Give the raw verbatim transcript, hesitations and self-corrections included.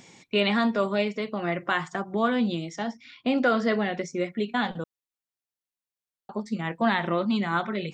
tienes antojo es de comer pastas boloñesas, entonces, bueno, te sigo explicando. Cocinar con arroz ni nada por el